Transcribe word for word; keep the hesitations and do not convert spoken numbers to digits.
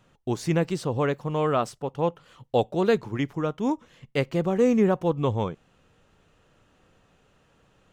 অচিনাকি চহৰ এখনৰ ৰাজপথত অকলে ঘূৰি ফুৰাটো একেবাৰেই নিৰাপদ নহয়।